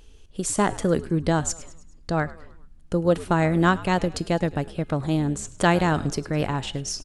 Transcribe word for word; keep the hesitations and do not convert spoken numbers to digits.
He sat till it grew dusk, dark. The wood fire, not gathered together by careful hands, died out into gray ashes.